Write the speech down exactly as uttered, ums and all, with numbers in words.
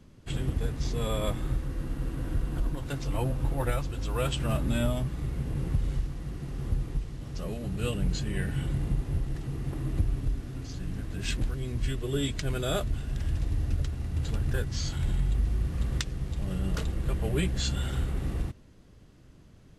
Dude, that's, uh, I don't know if that's an old courthouse, but it's a restaurant now. Lots of old buildings here. Let's see, got the Spring Jubilee coming up. Looks like that's uh, a couple weeks.